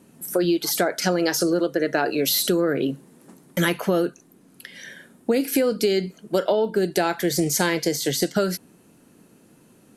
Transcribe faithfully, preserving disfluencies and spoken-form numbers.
for you to start telling us a little bit about your story. And I quote, "Wakefield did what all good doctors and scientists are supposed to.